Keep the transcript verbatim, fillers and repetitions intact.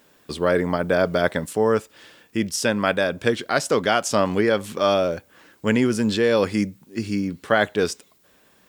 I was writing my dad back and forth. He'd send my dad pictures. I still got some. We have, uh, when he was in jail, he, he practiced